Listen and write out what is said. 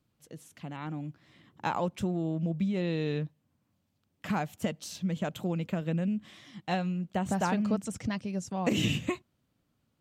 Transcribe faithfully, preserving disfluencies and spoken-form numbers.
ist, keine Ahnung, Automobil- Kfz-Mechatronikerinnen. Ähm, dass Was dann, für ein kurzes, knackiges Wort.